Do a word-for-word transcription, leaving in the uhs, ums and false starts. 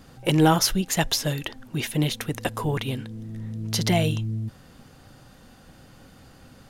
In last week's episode, we finished with accordion. Today,